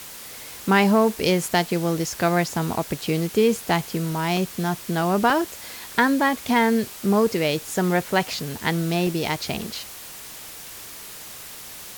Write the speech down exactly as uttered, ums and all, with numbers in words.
My hope is that you will discover some opportunities that you might not know about and that can motivate some reflection and maybe a change.